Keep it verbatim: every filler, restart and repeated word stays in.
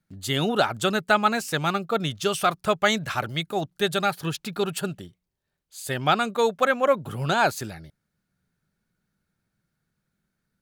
ଯେଉଁ ରାଜନେତାମାନେ ସେମାନଙ୍କ ନିଜ ସ୍ୱାର୍ଥ ପାଇଁ ଧାର୍ମିକ ଉତ୍ତେଜନା ସୃଷ୍ଟି କରୁଛନ୍ତି, ସେମାନଙ୍କ ଉପରେ ମୋର ଘୃଣା ଆସିଲାଣି।